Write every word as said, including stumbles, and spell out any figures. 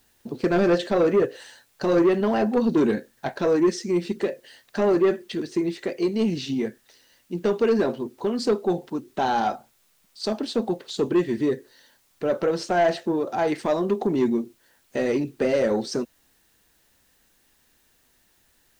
Porque, na verdade, caloria, caloria não é gordura. A caloria significa, caloria tipo, significa energia. Então, por exemplo, quando o seu corpo tá só para o seu corpo sobreviver, para para você estar, tipo, aí falando comigo, é, em pé ou sentado,